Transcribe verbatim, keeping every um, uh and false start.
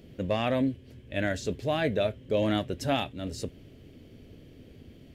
the bottom and our supply duct going out the top. Now the